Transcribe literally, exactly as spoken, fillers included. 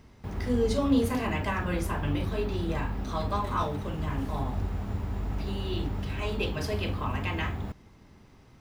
คือช่วงนี้สถานการณ์บริษัทมันไม่ค่อยดีอ่ะเขาต้องเอาคนงานออกพี่ให้เด็กมาช่วยเก็บของแล้วกันนะ